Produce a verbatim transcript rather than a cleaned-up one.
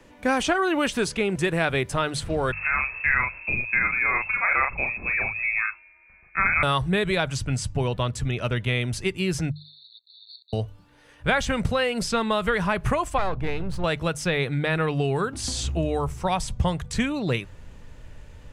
Gosh, I really wish this game did have a times four. Well, maybe I've just been spoiled on too many other games. It isn't. I've actually been playing some uh, very high-profile games, like, let's say, Manor Lords or Frostpunk two lately.